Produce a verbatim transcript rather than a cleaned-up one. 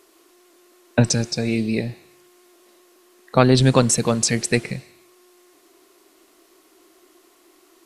अच्छा अच्छा, ये भी है। कॉलेज में कौन से कॉन्सर्ट्स देखे?